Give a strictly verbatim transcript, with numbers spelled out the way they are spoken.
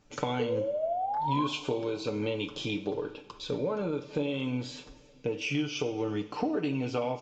find useful is a mini keyboard. So one of the things that's useful when recording is also